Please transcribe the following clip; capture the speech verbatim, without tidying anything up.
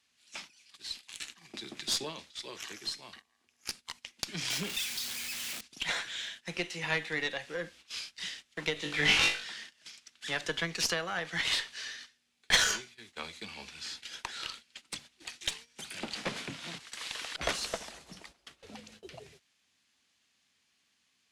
Just, just, just slow, slow. Take it slow. I get dehydrated. I forget to drink. You have to drink to stay alive, right? Okay, here you go. You can hold this.